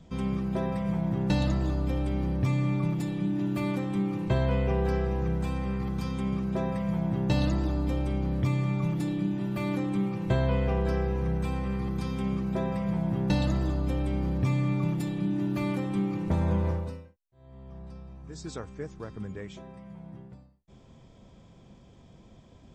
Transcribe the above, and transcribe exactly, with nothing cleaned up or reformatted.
This is our fifth recommendation.